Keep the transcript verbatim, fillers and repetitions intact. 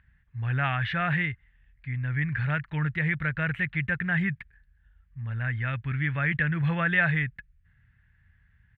मला आशा आहे की नवीन घरात कोणत्याही प्रकारचे कीटक नाहीत. मला यापूर्वी वाईट अनुभव आले आहेत.